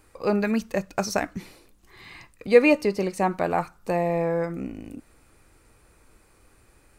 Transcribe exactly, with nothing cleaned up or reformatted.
under mitt, ett, alltså så här, jag vet ju till exempel att eh,